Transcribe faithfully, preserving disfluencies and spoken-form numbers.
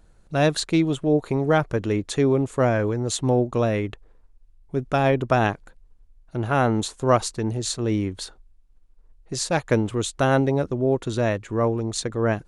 Laevsky was walking rapidly to and fro in the small glade, with bowed back and hands thrust in his sleeves. His seconds were standing at the water's edge rolling cigarettes.